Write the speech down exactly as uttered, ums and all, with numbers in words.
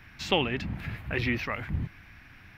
solid as you throw.